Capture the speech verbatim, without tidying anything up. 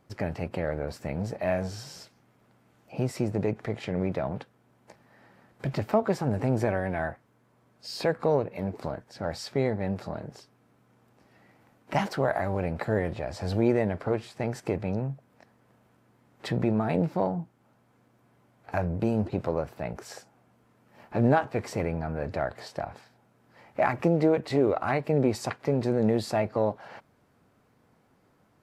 is going to take care of those things as he sees the big picture and we don't. But to focus on the things that are in our circle of influence, or our sphere of influence, that's where I would encourage us, as we then approach Thanksgiving, to be mindful of being people of thanks, of not fixating on the dark stuff. Yeah, I can do it too. I can be sucked into the news cycle